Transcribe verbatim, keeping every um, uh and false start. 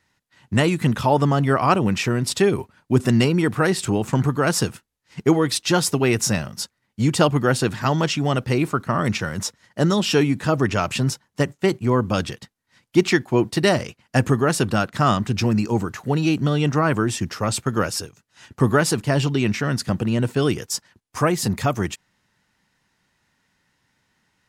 Now you can call them on your auto insurance too with the Name Your Price tool from Progressive. It works just the way it sounds. You tell Progressive how much you want to pay for car insurance, and they'll show you coverage options that fit your budget. Get your quote today at Progressive dot com to join the over twenty-eight million drivers who trust Progressive. Progressive Casualty Insurance Company and Affiliates. Price and coverage.